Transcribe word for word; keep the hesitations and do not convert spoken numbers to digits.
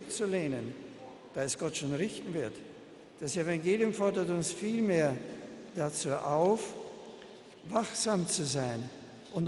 abzulehnen, da es Gott schon richten wird. Das Evangelium fordert uns vielmehr dazu auf, wachsam zu sein